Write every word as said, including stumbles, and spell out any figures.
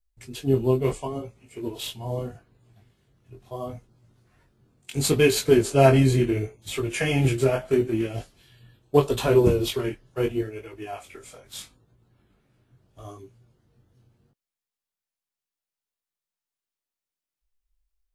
continue logo font, make it a little smaller, hit apply. And so basically it's that easy to sort of change exactly the uh, what the title is right, right here in Adobe After Effects. Um,